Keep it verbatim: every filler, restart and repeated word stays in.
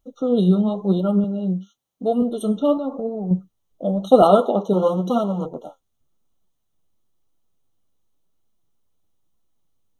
스프 이용하고 이러면은 몸도 좀 편하고 어, 더 나을 것 같아요. 원투하는 것보다.